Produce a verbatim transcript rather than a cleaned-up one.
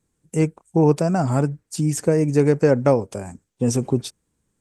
एक वो होता है ना, हर चीज का एक जगह पे अड्डा होता है, जैसे कुछ